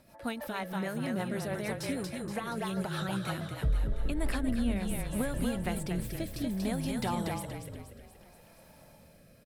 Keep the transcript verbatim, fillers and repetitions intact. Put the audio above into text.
zero point five million members are there too, rallying behind them. In the coming years, we'll be investing fifty million dollars